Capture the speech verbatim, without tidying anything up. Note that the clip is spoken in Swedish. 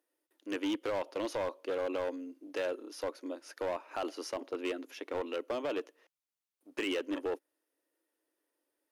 när vi pratar om saker eller om det saker som ska vara hälsosamt, att vi ändå försöker hålla det på en väldigt bred nivå.